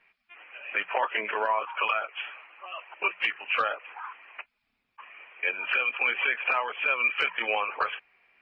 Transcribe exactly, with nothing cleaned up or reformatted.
the parking garage collapse with people trapped. And seven twenty-six, Tower seven fifty-one,